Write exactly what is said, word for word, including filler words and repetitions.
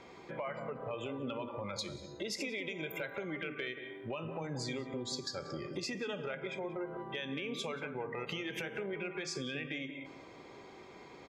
Parts पर thousand नमक होना चाहिए। इसकी रीडिंग रिफ्रैक्टोमीटर पे one point zero two six आती है। इसी तरह ब्रैकिश वाटर या नीम सॉल्टेड वाटर की रिफ्रैक्टोमीटर पे सैलिनिटी